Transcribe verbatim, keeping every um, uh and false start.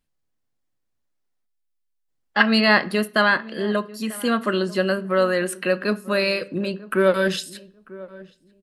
Amiga, yo estaba loquísima por los Jonas Brothers. Creo que fue mi crush.